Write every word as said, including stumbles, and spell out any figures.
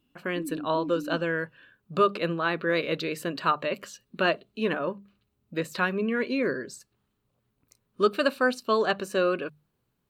reference and all those other book and library adjacent topics, but, you know, this time in your ears. Look for the first full episode of